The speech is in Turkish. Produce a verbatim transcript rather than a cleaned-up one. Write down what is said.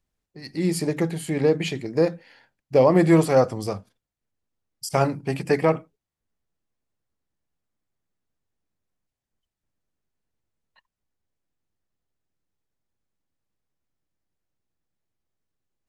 İyisiyle kötüsüyle bir şekilde devam ediyoruz hayatımıza. Sen peki tekrar